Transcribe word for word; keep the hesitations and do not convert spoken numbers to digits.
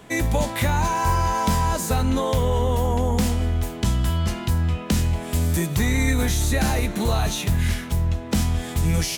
Показано, ти дивишся і плачеш. Ну